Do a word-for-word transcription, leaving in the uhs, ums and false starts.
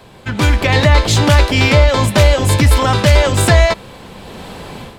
Bülkelek, smeki, eus, deus, kisla, deus,